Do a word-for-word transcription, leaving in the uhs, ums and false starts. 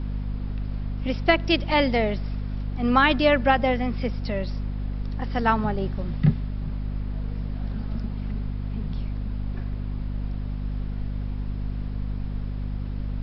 Respected elders and my dear brothers and sisters, Assalamu alaikum.